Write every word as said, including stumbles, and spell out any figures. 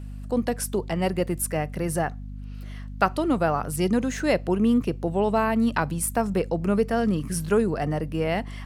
v kontextu energetické krize. Tato novela zjednodušuje podmínky povolování a výstavby obnovitelných zdrojů energie